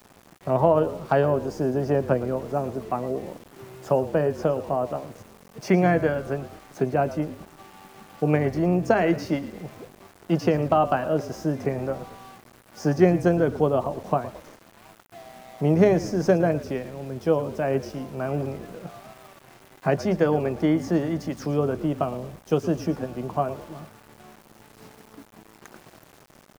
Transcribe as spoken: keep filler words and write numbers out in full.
然后还有就是这些朋友这样子帮我筹备策划这样子。亲爱的陈陈嘉静，我们已经在一起一千八百二十四天了，时间真的过得好快。明天是圣诞节，我们就在一起满五年了。还记得我们第一次一起出游的地方就是去垦丁跨年吗？